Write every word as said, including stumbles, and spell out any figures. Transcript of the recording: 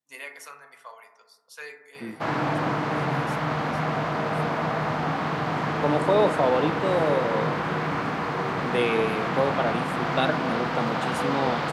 diría que son de mis favoritos. O sea, eh, como juego favorito de juego para disfrutar, me gusta muchísimo